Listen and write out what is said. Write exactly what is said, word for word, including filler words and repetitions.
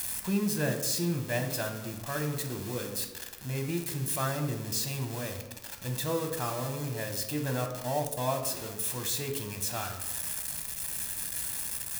Queens that seem bent on departing to the woods may be confined in the same way, until the colony has given up all thoughts of forsaking its hive.